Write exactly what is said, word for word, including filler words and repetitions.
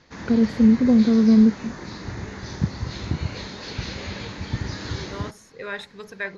Parece ser muito bom, tava vendo aqui. Nossa, eu acho que você vai